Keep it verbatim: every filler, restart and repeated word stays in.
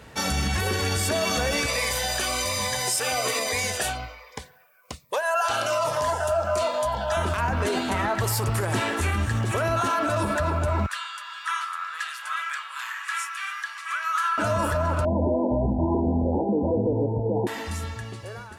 So lady, send me. Well, I know I may have a surprise. Well, I know. Ladies wanna be wise. Well, I know.